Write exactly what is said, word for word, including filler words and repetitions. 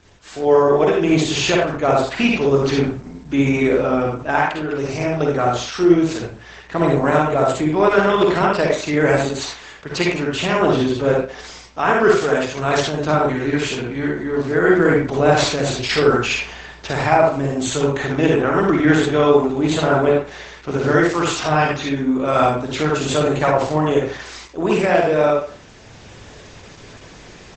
for what it means to shepherd God's people and to be uh, accurately handling God's truth and coming around God's people. And I know the context here has its particular challenges, but I'm refreshed when I spend time with your leadership. You're, you're very, very blessed as a church to have men so committed. I remember years ago when Louise and I went for the very first time to uh, the church in Southern California, we had uh,